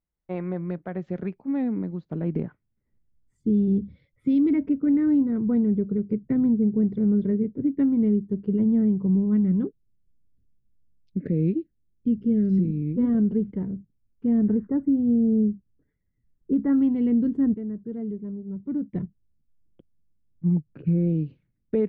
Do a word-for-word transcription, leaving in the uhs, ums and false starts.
Eh, me, me parece rico, me, me gusta la idea. Sí, sí, mira que con avena, bueno, yo creo que también se encuentran más recetas y también he visto que le añaden como banano Ok, y quedan, sí. quedan ricas, quedan ricas y, y también el endulzante natural es la misma fruta. Ok.